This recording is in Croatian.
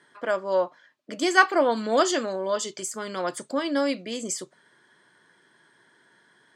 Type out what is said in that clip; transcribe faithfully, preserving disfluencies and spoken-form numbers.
Zapravo, gdje zapravo možemo uložiti svoj novac, u koji novi biznis, u